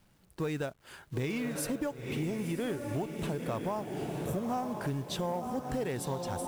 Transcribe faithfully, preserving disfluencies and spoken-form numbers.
내일 새벽 비행기를 못 탈까봐 공항 근처 호텔에서 잤습니다.